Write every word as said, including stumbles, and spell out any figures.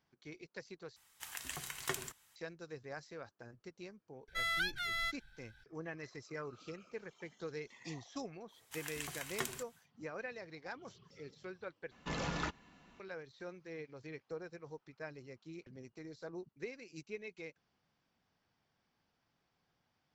que esta situación desde hace bastante tiempo. Aquí existe una necesidad urgente respecto de insumos, de medicamentos, y ahora le agregamos el sueldo al personal por la versión de los directores de los hospitales, y aquí el Ministerio de Salud debe y tiene que